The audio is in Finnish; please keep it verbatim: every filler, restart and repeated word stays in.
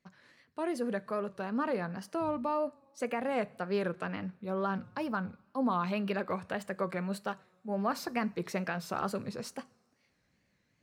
parisuhdekouluttaja Marianna Ståhlbau sekä Reetta Virtanen, jolla on aivan omaa henkilökohtaista kokemusta muun muassa kämppiksen kanssa asumisesta.